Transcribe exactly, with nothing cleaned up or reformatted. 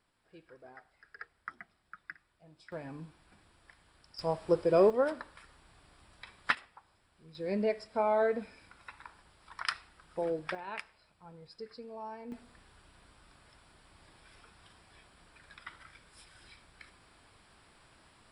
paperback and trim. So I'll flip it over. Use your index card. Fold back on your stitching line.